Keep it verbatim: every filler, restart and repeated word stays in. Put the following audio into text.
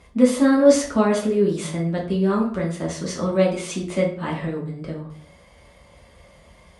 The sun was scarcely risen, but the young princess was already seated by her window.